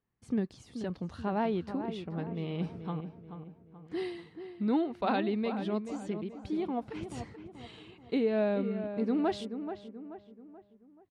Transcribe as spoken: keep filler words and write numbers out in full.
qui soutient ton travail et tout. Je suis en mode, mais... Enfin, non, enfin, les mecs gentils, c'est les pires, en fait. Et, euh, et donc, moi, je suis...